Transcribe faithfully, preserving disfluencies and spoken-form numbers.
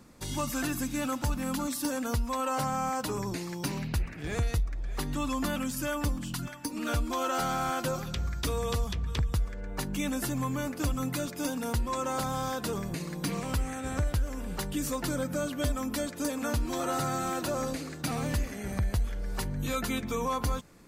Você disse que não podemos ser namorados, yeah. Tudo menos sermos namorados, oh. Que nesse momento não queres ter namorado, que solteira estás bem, não queres ter namorado. E eu que estou apaixonado.